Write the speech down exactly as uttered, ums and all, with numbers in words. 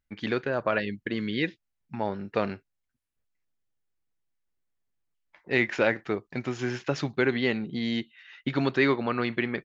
Un kilo te da para imprimir montón. Exacto. Entonces está súper bien. Y, y como te digo, como no imprime,